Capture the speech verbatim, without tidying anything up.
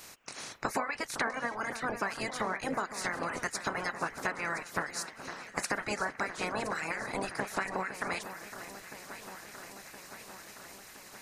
Before we get started, I wanted to invite you to our inbox ceremony that's coming up on February first. It's going to be led by Jamie Meyer, and you can find more information